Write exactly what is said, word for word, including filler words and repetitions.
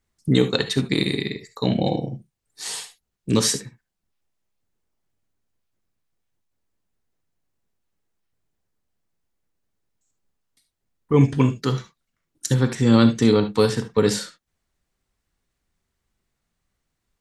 Yo cacho que es como, no sé, buen punto. Efectivamente, igual puede ser por eso.